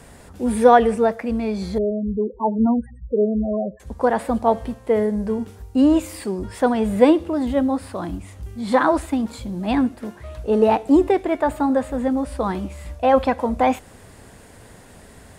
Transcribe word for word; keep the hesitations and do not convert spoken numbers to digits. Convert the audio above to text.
os olhos lacrimejando, as mãos trêmulas, o coração palpitando. Isso são exemplos de emoções. Já o sentimento, ele é a interpretação dessas emoções. É o que acontece